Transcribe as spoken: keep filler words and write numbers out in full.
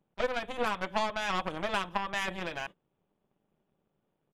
เฮ้ยทำไมพี่ลามไปพ่อแม่วะผมยังไม่ลามพ่อแม่พี่เลยนะ